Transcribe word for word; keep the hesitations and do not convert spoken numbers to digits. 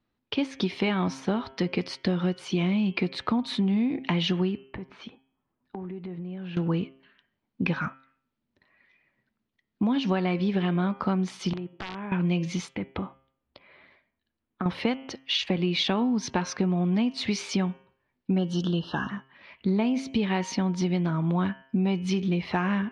Qu'est-ce qui fait en sorte que tu te retiens et que tu continues à jouer petit au lieu de venir jouer grand? Moi, je vois la vie vraiment comme si les peurs n'existaient pas. En fait, je fais les choses parce que mon intuition me dit de les faire. L'inspiration divine en moi me dit de les faire